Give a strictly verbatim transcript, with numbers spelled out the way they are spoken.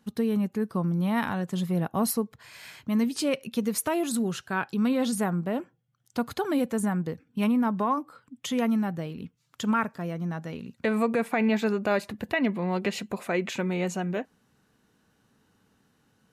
nurtuje nie tylko mnie, ale też wiele osób. Mianowicie, kiedy wstajesz z łóżka i myjesz zęby, to kto myje te zęby? Janina Bąk czy Janina Daly? Czy Marka Janina Daly? W ogóle fajnie, że dodałaś to pytanie, bo mogę się pochwalić, że myję zęby.